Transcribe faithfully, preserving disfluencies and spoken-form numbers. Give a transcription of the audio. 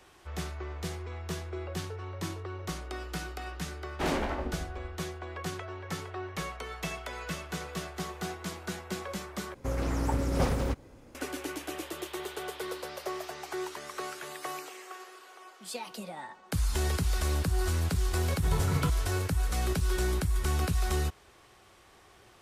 Jack it up.